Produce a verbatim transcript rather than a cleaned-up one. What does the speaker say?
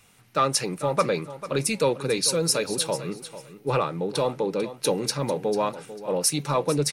但情況不明。我哋知道佢哋傷勢好重。烏克蘭武裝部隊總參謀部話，俄羅斯炮轟咗